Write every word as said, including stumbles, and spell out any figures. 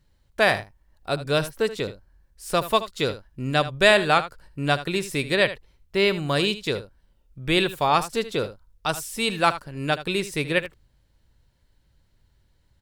अगस्त च सफक च नब्बै लक्ख नकली सिगरट ते मई च बेलफास्ट च अस्सी लक्ख नकली सिगरट